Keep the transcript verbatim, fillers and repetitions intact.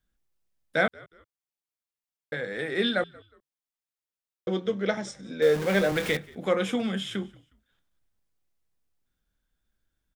تمام. الا والدوج لحس دماغ الامريكان وكرشوه ومشوه.